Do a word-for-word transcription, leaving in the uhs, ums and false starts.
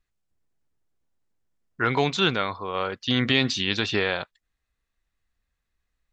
人工智能和基因编辑这些